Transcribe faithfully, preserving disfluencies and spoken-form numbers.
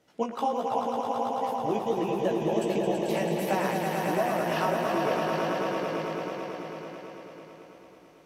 When called upon, we believe that most people can in fact learn how to create.